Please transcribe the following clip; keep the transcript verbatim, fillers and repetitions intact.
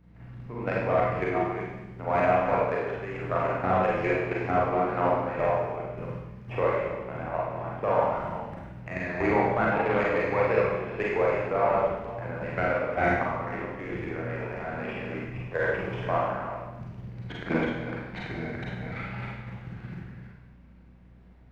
They like to know the way I thought they would see you running how they get to have one home they all want to choice and all myself. And we won't plan to do anything with it to see what he does. And then they better attack on or refuse you or anything, and they should be prepared to respond.